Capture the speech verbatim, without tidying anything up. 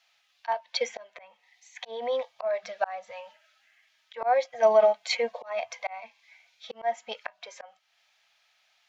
up to something, scheming or devising. George is a little too quiet today. He must be up to something.